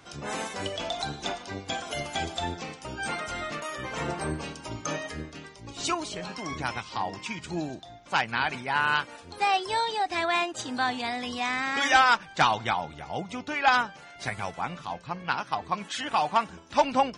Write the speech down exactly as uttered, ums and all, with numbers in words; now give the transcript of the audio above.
休闲度假的好去处在哪里呀？在悠悠台湾情报园里呀。对呀，找瑶瑶就对啦。想要玩好康、拿好康、吃好康，通通